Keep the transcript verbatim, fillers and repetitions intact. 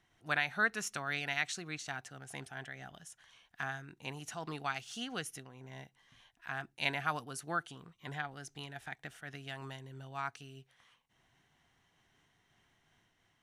When I heard the story, and I actually reached out to him, his name's Andre Ellis, um, and he told me why he was doing it um, and how it was working and how it was being effective for the young men in Milwaukee.